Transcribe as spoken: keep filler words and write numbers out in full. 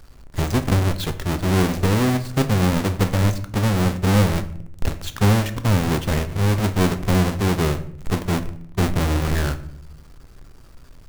Is it not so true the word bears the bond of the Basque valley below, that strange call which I have heard repeated upon the border, the Pope Bilbao.